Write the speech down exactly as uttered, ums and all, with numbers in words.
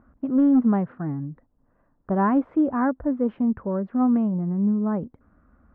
It means, my friend, that I see our position towards Romayne in a new light.